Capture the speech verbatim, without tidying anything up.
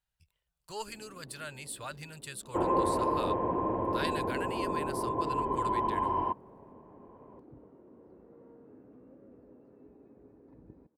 కోహినూర్ వజ్రాన్ని స్వాధీనం చేసుకోవడంతో సహా ఆయన గణనీయమైన సంపదను కూడబెట్టాడు.